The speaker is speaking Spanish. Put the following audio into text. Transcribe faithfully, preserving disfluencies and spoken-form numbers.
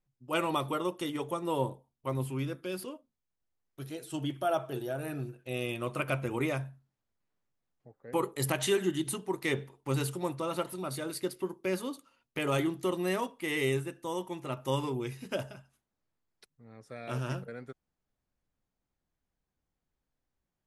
Bueno, me acuerdo que yo cuando, cuando subí de peso, pues que subí para pelear en, en otra categoría. Ok. Por, está chido el jiu-jitsu porque pues es como en todas las artes marciales que es por pesos, pero hay un torneo que es de todo contra todo, güey. O sea, Ajá. diferentes.